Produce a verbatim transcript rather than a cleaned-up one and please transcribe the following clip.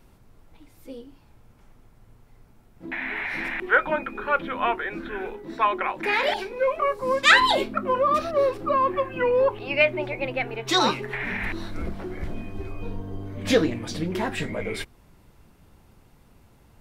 I see. We're going to cut you up into sauerkraut. Daddy? No, we're going Daddy! to out of you. You guys think you're gonna get me to Jillian! Talk? Jillian must have been captured by those...